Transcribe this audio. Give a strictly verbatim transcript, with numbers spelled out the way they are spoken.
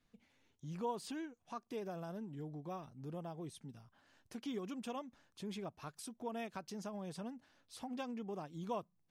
이것을 확대해달라는 요구가 늘어나고 있습니다. 특히 요즘처럼 증시가 박스권에 갇힌 상황에서는 성장주보다 이것,